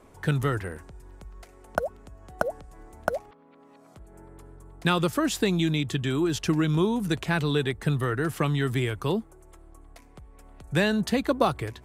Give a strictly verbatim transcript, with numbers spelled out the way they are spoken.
Converter. Now, the first thing you need to do is to remove the catalytic converter from your vehicle. Then take a bucket